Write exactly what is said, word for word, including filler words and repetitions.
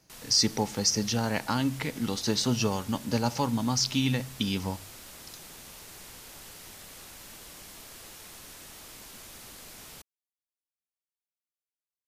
Si può festeggiare anche lo stesso giorno della forma maschile Ivo.